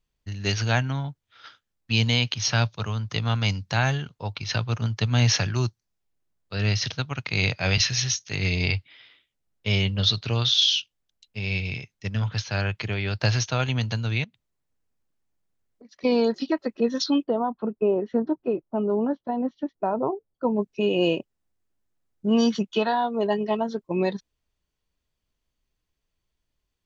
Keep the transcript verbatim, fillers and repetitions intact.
El desgano viene quizá por un tema mental o quizá por un tema de salud. Podría decirte porque a veces este, eh, nosotros eh, tenemos que estar, creo yo, ¿te has estado alimentando bien? Es que fíjate que ese es un tema porque siento que cuando uno está en este estado, como que ni siquiera me dan ganas de comer.